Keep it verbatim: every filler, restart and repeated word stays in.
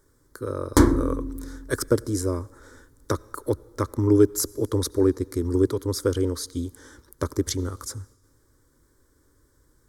expertíza, tak, o, tak mluvit o tom s politiky, mluvit o tom s veřejností, tak ty přímé akce.